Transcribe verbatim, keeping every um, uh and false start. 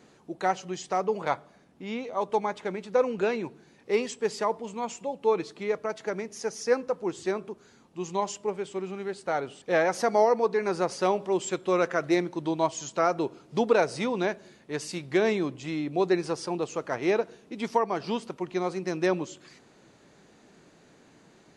o caixa do Estado honrar e automaticamente dar um ganho, em especial para os nossos doutores, que é praticamente sessenta por cento dos nossos professores universitários. É, essa é a maior modernização para o setor acadêmico do nosso Estado, do Brasil, né? Esse ganho de modernização da sua carreira e de forma justa, porque nós entendemos